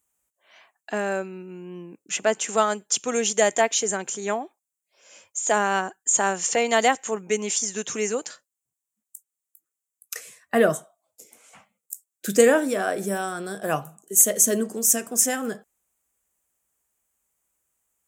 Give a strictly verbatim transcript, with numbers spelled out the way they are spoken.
euh, je sais pas, tu vois une typologie d'attaque chez un client, ça, ça fait une alerte pour le bénéfice de tous les autres? Alors, tout à l'heure, il y a, il y a un... Alors, ça, ça, nous, ça concerne